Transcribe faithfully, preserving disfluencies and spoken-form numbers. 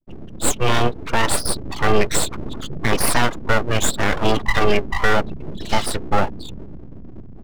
Small press comics and self-published their own comic book as a book.